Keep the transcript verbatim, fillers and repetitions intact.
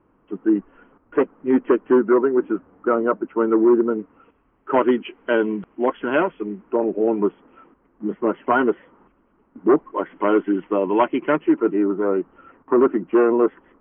the tech, new Tech two building, which is going up between the Wiedemann Cottage and Loxton House. And Donald Horne was his most famous book, I suppose, is uh, The Lucky Country, but he was a prolific journalist,